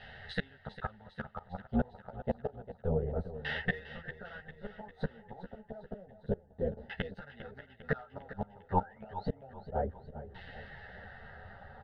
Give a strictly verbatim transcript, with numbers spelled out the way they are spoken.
していると感動しているかもしれないしております。それから日本製のオートコンテンツについて、さらにアメリカの専門家